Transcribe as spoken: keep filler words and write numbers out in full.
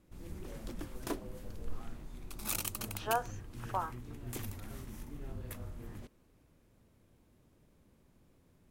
Джаз фан.